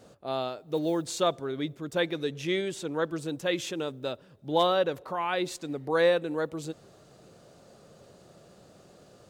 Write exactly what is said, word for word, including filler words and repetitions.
uh, the Lord's Supper. We'd partake of the juice in representation of the blood of Christ and the bread in representation